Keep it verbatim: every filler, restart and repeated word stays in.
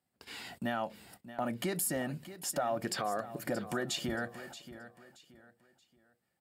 Now, on a Gibson style guitar, we've got a bridge here.